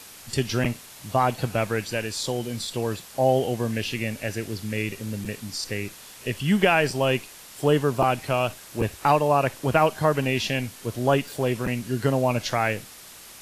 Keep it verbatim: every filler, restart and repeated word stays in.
to drink vodka beverage that is sold in stores all over Michigan as it was made in the Mitten State. If you guys like flavored vodka without a lot of without carbonation, with light flavoring, you're going to want to try it.